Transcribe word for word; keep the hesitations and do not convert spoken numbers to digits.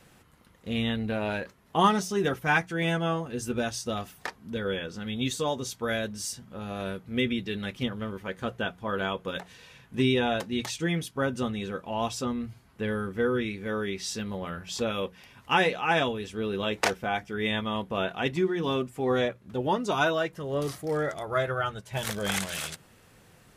And uh, honestly, their factory ammo is the best stuff there is. I mean, you saw the spreads. Uh, maybe you didn't. I can't remember if I cut that part out, but the uh, the extreme spreads on these are awesome. They're very, very similar. So I, I always really like their factory ammo, but I do reload for it. The ones I like to load for it are right around the ten grain range.